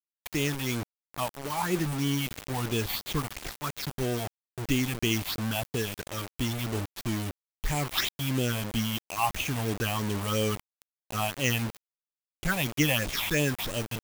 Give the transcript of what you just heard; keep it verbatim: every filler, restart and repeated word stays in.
understanding uh, why the need for this sort of flexible database method of being able to have schema be optional down the road, uh, and kind of get a sense of the